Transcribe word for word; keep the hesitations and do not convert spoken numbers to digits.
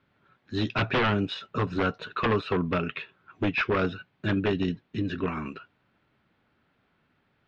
the appearance of that colossal bulk which was embedded in the ground.